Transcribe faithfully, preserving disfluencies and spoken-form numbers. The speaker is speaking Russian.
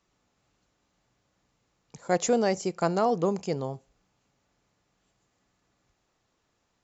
хочу найти канал дом кино